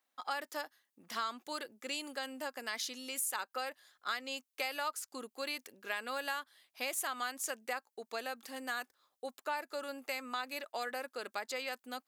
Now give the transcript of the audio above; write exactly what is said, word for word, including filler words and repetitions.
अर्थ धामपूर ग्रीन गंधक नाशिल्ली साकर आनी कॅलॉग्स कुरकुरीत ग्रानोला हें सामान सद्याक उपलब्ध नात, उपकार करून ते मागीर ऑर्डर करपाचे यत्न